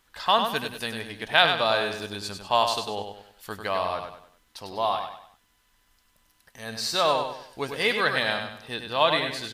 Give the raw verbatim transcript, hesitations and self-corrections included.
confident thing that he could have about it is that it is impossible for God to lie. And so, with Abraham, his audience is